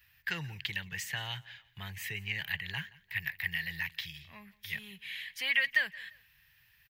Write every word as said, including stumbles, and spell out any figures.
Kemungkinan besar mangsanya adalah kanak-kanak lelaki. Okey. Ya. Jadi doktor,